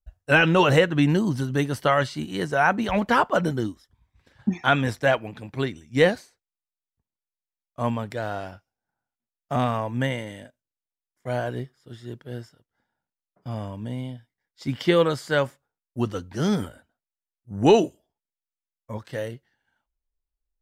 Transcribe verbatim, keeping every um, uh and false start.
And I know it had to be news as big a star as she is. And I'd be on top of the news. I missed that one completely. Yes? Oh, my God. Oh, man. Friday, so she passed up. Oh, man. She killed herself with a gun. Whoa. Okay.